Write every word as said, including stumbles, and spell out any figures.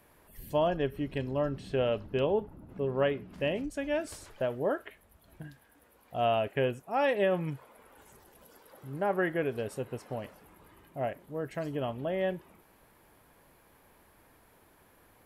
fun if you can learn to build the right things, I guess, that work. Because uh, I am not very good at this at this point. Alright, we're trying to get on land.